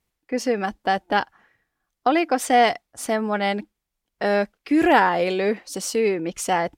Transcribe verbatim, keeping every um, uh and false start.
kysymättä, että oliko se semmoinen ö, kyräily se syy, miksi sä et